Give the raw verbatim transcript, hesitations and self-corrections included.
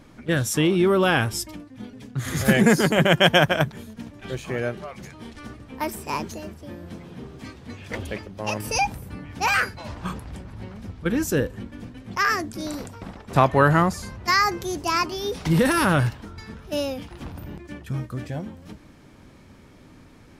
Yeah, see, you were last. Thanks. Appreciate it. I'll take the bomb. What is it? Doggy. Top warehouse? Doggy, Daddy. Yeah. Here. Do you want to go jump?